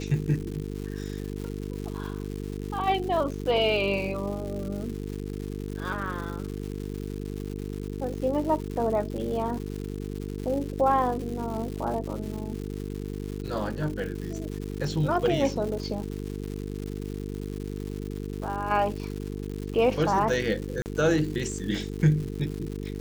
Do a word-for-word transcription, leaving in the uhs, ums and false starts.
Ay, no sé. mm, Ah, pues si no es la fotografía. Un cuadro, no, un cuadro no. No, ya perdiste. Es un No tiene prisma. solución. Ay, qué Por eso te fácil. dije, está difícil.